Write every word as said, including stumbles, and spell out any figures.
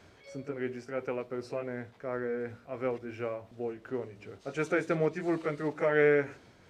sunt înregistrate la persoane care aveau deja boli cronice. Acesta este motivul pentru care